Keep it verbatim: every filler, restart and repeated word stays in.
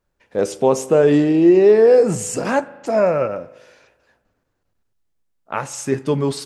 Resposta exata! Acertou meus